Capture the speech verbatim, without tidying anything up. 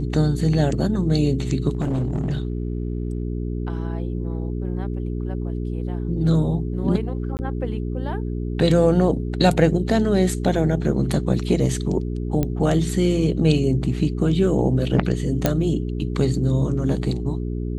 Entonces, la verdad, no me identifico con ninguna. Ay, no, pero una película cualquiera. No, ¿No no, ve nunca una película? pero no, la pregunta no es para una pregunta cualquiera, es co- con, cuál se me identifico yo o me representa a mí, y pues no, no la tengo.